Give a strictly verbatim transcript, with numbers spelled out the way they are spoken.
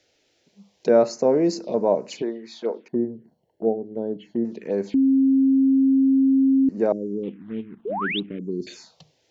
There are stories about Chng Seok Tin, Wong Nai Chin, and Philip Jeyaretnam in the database.